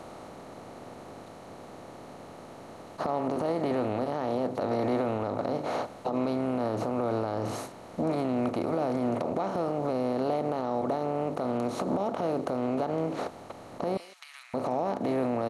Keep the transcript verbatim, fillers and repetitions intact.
Không, tôi thấy đi rừng mới hay, tại vì đi rừng là phải tâm minh rồi, xong rồi là nhìn kiểu là nhìn tổng quát hơn về lane nào đang cần support hay cần ganh. Thấy mới khó, đi rừng là